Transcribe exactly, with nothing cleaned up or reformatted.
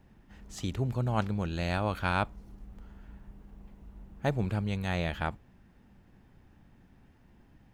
สี่ทุ่มเขานอนกันหมดแล้วอะครับให้ผมทำยังไงอะครับ